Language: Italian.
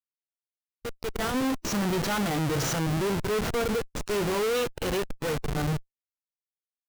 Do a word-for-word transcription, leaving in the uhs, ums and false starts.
Tutti gli anni sono di Jan Anderson, Bill Bruford, Steve Howe e Rick Wakeman.